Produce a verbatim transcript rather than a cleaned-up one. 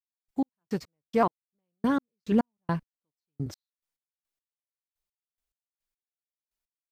Hoe is het met jou? Mijn naam is Laura. Tot ziens.